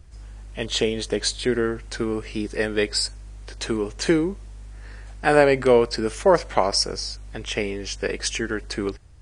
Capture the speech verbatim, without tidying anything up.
and change the extruder tool heat index to tool two, and then we go to the fourth process and change the extruder tool